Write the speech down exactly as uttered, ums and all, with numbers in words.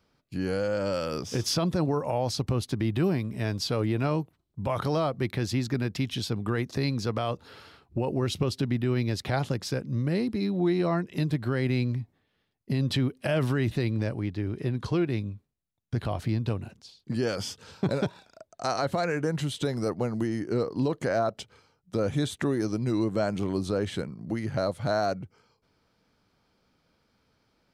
Yes. It's something we're all supposed to be doing. And so, you know, buckle up, because he's going to teach you some great things about what we're supposed to be doing as Catholics that maybe we aren't integrating into everything that we do, including the coffee and donuts. Yes. And I find it interesting that when we uh, look at the history of the new evangelization, we have had